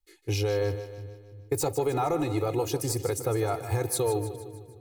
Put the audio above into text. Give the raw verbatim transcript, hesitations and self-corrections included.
že keď sa povie Národné divadlo, všetci si predstavia hercov